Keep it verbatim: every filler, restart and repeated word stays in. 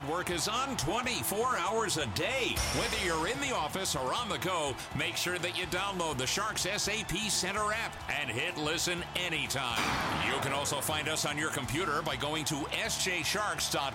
Work is on twenty-four hours a day. Whether you're in the office or on the go, make sure that you download the Sharks S A P Center app and hit listen anytime. You can also find us on your computer by going to s j sharks dot